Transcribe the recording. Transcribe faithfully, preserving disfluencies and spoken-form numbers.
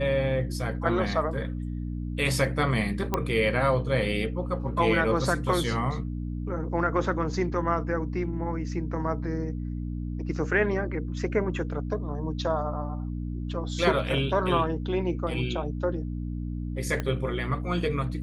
Pues lo saben. Exactamente. Exactamente, porque era otra época, O porque una era otra cosa con, s- situación. claro, o una cosa con síntomas de autismo y síntomas de esquizofrenia, que sí que hay muchos trastornos, hay muchas, muchos Claro, el, subtrastornos el, y clínicos, hay muchas el, historias. exacto, el problema con el diagnóstico